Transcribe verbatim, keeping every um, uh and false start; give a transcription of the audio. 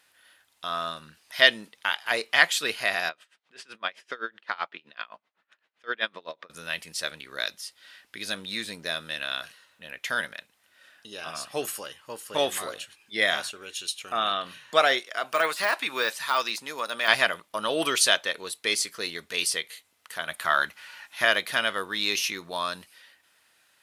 Um, hadn't I, I actually have, this is my third copy now, third envelope of the nineteen seventy Reds, because I'm using them in a in a tournament. Yes, um, hopefully, hopefully, hopefully, yeah. Master Rich's tournament. Um, but I but I was happy with how these new ones. I mean, I had a, an older set that was basically your basic kind of card. Had a kind of a reissue one.